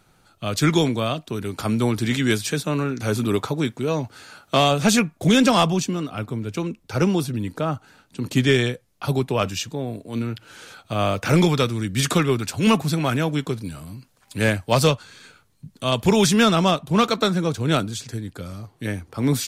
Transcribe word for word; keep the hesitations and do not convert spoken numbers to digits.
즐거움과 또 이런 감동을 드리기 위해서 최선을 다해서 노력하고 있고요. 사실 공연장 와보시면 알 겁니다. 좀 다른 모습이니까 좀 기대하고 또 와주시고 오늘 다른 것보다도 우리 뮤지컬 배우들 정말 고생 많이 하고 있거든요. 예, 와서 보러 오시면 아마 돈 아깝다는 생각 전혀 안 드실 테니까 예, 박명수